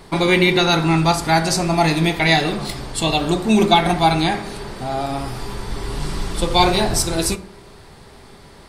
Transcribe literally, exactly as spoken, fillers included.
ரொம்பவே நீட்டாக தான் இருக்கும் நண்பா. ஸ்க்ராச்சஸ் அந்த மாதிரி எதுவுமே கிடையாது. ஸோ அதோட லுக் உங்களுக்கு காட்டுறேன் பாருங்கள். ஸோ பாருங்கள்